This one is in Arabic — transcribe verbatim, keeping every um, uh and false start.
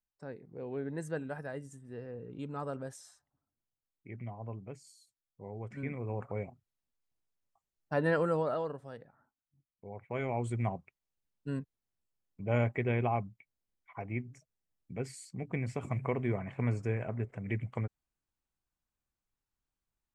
طيب وبالنسبة للواحد عايز آه، يبني عضل بس. يبني عضل بس، وهو تخين امم ولا هو رفيع؟ خلينا نقول هو الأول رفيع. هو رفيع وعاوز يبني عضل. امم ده كده يلعب حديد، بس ممكن نسخن كارديو يعني خمس دقايق قبل التمرين، خمس